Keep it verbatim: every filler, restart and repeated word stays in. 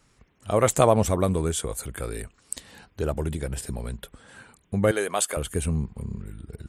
Ahora estábamos hablando de eso, acerca de, de la política en este momento. Un baile de máscaras, que es un, un, el,